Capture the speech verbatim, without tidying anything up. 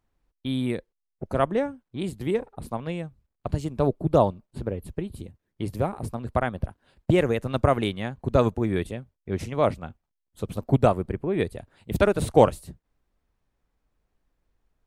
И у корабля есть две основные, относительно того, куда он собирается прийти, есть два основных параметра. Первый — это направление, куда вы плывете, и очень важно, собственно, куда вы приплывете. И второй — это скорость.